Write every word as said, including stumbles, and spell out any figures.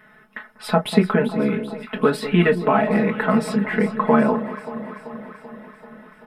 Subsequently, it was heated by a concentric coil.